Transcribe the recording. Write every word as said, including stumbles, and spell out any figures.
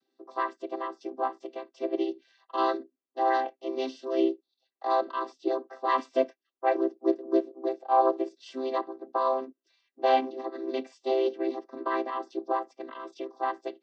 classic and osteoblastic activity. Um, uh, initially, um, osteoclastic, right, with, with, with, with all of this chewing up of the bone. Then you have a mixed stage where you have combined osteoblastic and osteoclastic.